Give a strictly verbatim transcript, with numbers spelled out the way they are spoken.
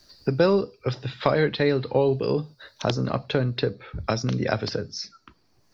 The bill of the fire-tailed awlbill has an upturned tip, as in the avocets.